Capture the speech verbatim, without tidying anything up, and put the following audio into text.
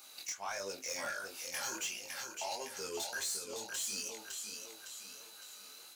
Trial and error, coaching, all of those are so key.